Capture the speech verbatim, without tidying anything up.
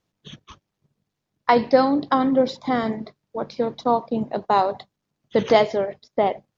"I don't understand what you're talking about," the desert said.